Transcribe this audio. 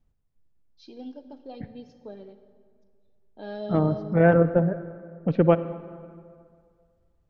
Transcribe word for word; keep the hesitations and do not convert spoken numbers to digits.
श्रीलंका का फ्लैग भी स्क्वायर है। अ, स्क्वायर होता है, उसके पास